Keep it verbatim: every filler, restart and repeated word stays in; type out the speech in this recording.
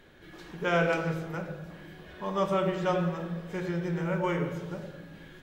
değerlendirsinler. Ondan sonra vicdanının sesini dinlenerek oy versinler.